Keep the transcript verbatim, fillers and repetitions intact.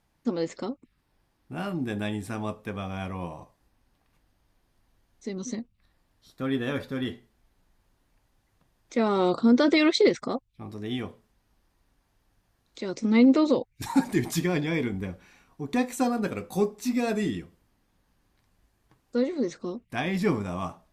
様ですか？なんで何様ってバカ野郎。すいません。一人だよ、一人。じゃあ、カウンターでよろしいですか？ちゃんとでいいよ。じゃあ、隣にどうぞ。なんで内側に入るんだよ。お客さんなんだからこっち側でいいよ。大丈夫ですか？大丈夫だわ。